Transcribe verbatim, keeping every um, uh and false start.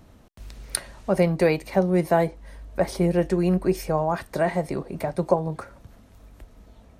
Oedd e'n dweud celwyddau, felly rydw i'n gweithio o adre heddiw i gadw golwg.